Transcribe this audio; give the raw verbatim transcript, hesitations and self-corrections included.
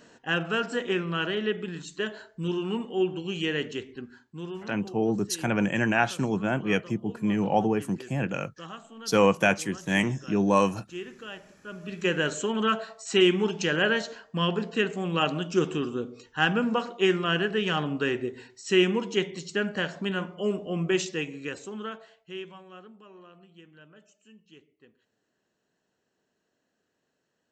Əvvəlcə Elnarə ilə birlikdə Nurunun olduğu yerə getdim. I'm told it's kind of an international event. We have people canoe all the way from Canada. So if that's your thing, you'll love. Geri qayıtdıqdan bir qədər sonra Seymur gələrək mobil telefonlarını götürdü. Həmin vaxt Elnarə də yanımdaydı. Seymur getdikdən təxminən on on beş dəqiqə sonra heyvanların balalarını yemləmək üçün getdim.